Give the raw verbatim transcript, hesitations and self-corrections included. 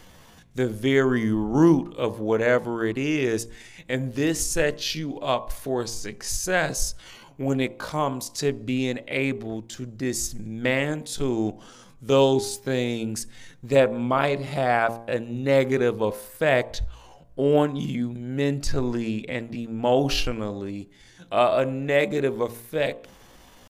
the very root of whatever it is. And this sets you up for success when it comes to being able to dismantle those things that might have a negative effect on you mentally and emotionally, uh, a negative effect